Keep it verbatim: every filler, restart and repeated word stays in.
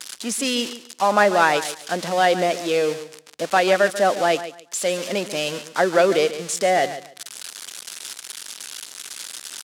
You see, all my life, until I met you, if I ever felt like saying anything, I wrote it instead.